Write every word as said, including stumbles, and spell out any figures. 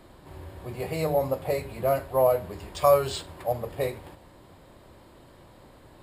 with your heel on the peg. You don't ride with your toes on the peg.